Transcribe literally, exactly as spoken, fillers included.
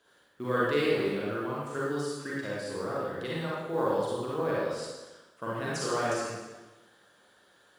who are daily, under one frivolous pretext or other, getting up quarrels with the royalists. From hence arising